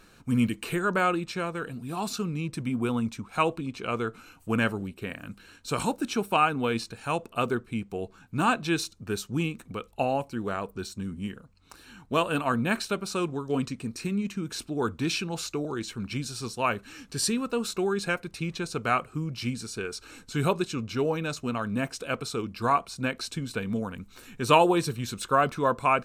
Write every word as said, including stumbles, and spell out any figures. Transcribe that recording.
We need to care about each other, and we also need to be willing to help each other whenever we can. So I hope that you'll find ways to help other people, not just this week, but all throughout this new year. Well, in our next episode, we're going to continue to explore additional stories from Jesus' life to see what those stories have to teach us about who Jesus is. So we hope that you'll join us when our next episode drops next Tuesday morning. As always, if you subscribe to our podcast,